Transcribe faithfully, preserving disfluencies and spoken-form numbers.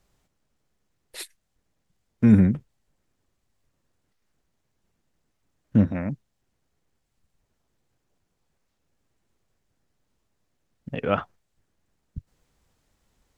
Hı hı. Hı hı. Eyvah.